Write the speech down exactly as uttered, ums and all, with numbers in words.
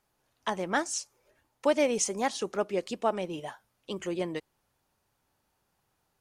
Además, puede diseñar su propio equipo a medida, incluyendo